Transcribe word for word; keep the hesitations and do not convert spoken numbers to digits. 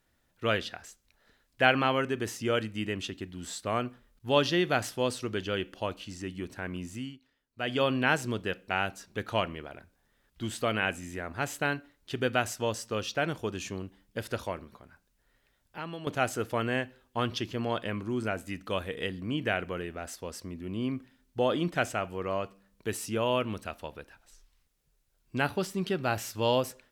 راهش هست. در موارد بسیاری دیده میشه که دوستان واژه وسواس رو به جای پاکیزگی و تمیزی و یا نظم و دقت به کار میبرن. دوستان عزیزی هم هستن که به وسواس داشتن خودشون افتخار میکنن. اما متاسفانه آنچه که ما امروز از دیدگاه علمی درباره وسواس میدونیم با این تصورات بسیار متفاوت است. نخست این که وسواس